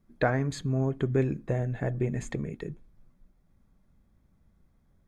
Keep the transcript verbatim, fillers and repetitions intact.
times more to build than had been estimated.